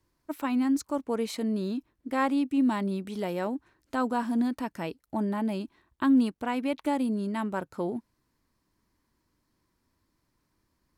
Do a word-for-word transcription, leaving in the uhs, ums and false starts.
finance कर्प'रेसननि गारि बीमानि बिलाइयाव दावगाहोनो थाखाय अन्नानै आंनि प्राइभेट गारिनि नम्बरखौ